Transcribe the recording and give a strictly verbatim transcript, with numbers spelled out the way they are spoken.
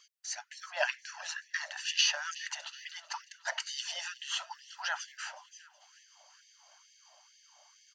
Sabine Méridouz, née de Fischer, était une militante active du second projet Francfort.